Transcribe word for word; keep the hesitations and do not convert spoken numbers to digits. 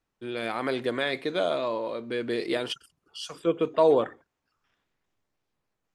العمل جماعي كده ب... ب... يعني شخ- الشخصية بتتطور.